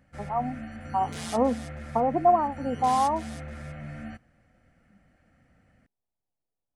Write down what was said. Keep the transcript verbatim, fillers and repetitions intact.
Còn ông à, ừ họ thích nấu ăn thì sao?